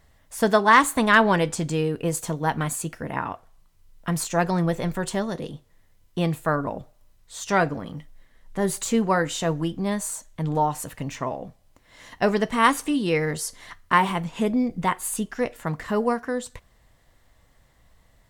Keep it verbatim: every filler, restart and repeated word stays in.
So the last thing I wanted to do is to let my secret out. I'm struggling with infertility. Infertile. Struggling. Those two words show weakness and loss of control. Over the past few years, I have hidden that secret from coworkers,